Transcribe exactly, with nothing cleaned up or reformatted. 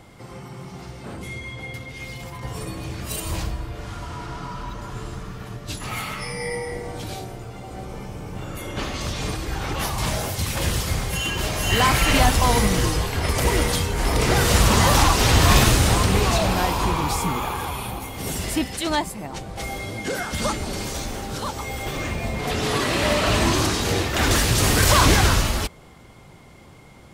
라스리안 어음도 날뛰고 있습니다. 집중하세요.